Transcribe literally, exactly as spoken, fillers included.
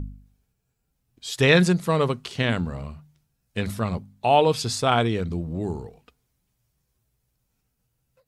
stands in front of a camera in front of all of society and the world